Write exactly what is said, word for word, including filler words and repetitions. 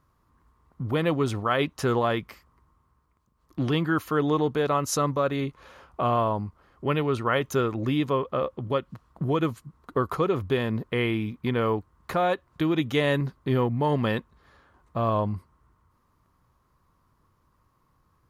when it was right to like linger for a little bit on somebody, um, when it was right to leave a, a what would have or could have been a, you know, cut, do it again, you know, moment. Um,